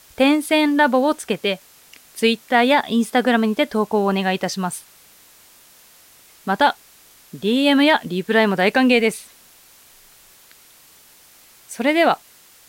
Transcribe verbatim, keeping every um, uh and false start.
点線ラボをつけて、Twitter や Instagram にて投稿をお願いいたします。また、ディーエム やリプライも大歓迎です。それでは、